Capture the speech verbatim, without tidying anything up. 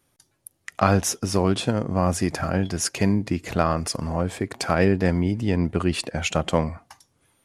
Als solche war sie Teil des Kennedy-Clans und häufig Teil der Medienberichterstattung.